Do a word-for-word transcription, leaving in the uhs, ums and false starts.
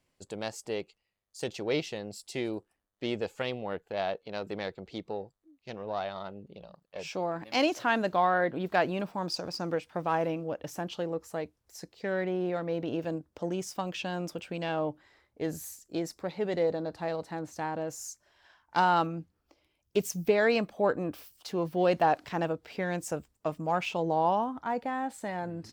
domestic situations to be the framework that, you know, the American people can rely on, you know. As, sure. Anytime the Guard, you've got uniformed service members providing what essentially looks like security or maybe even police functions, which we know is is prohibited in a Title ten status. Um, it's very important to avoid that kind of appearance of, of martial law, I guess, and